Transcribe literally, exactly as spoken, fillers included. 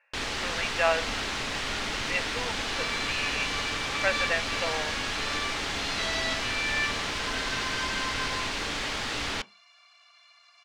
truly does behoove the presidential